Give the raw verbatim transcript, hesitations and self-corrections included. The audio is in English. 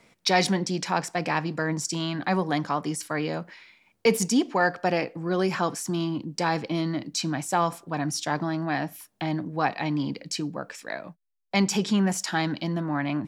Judgment Detox by Gabby Bernstein. I will link all these for you. It's deep work, but it really helps me dive into myself, what I'm struggling with, and what I need to work through. And taking this time in the morning